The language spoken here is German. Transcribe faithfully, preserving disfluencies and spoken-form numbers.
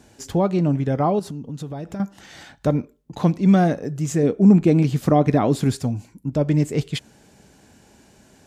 ins Tor gehen und wieder raus und, und so weiter, dann kommt immer diese unumgängliche Frage der Ausrüstung. Und da bin ich jetzt echt gespannt.